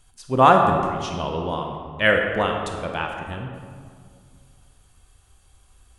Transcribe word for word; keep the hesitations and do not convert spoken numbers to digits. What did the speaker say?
It's what I've been preaching all along, Eric Blount took up after him.